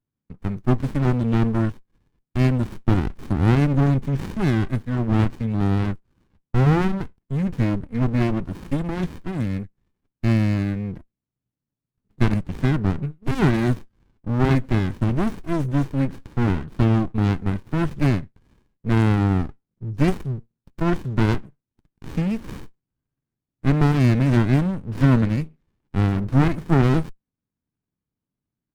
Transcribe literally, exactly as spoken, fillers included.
I'm focusing on the numbers and the stats. So I am going to share, if you're watching live on YouTube, you'll be able to see my screen and then hit the share button. There it is, right there. So this is this week's score. So my, my first game. Now, this first bet, Chiefs in Miami, they're in Germany. Uh, great for us.